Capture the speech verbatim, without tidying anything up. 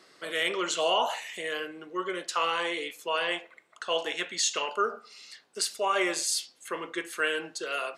at Anglers Hall, and we're going to tie a fly called the Hippie Stomper. This fly is from a good friend, uh,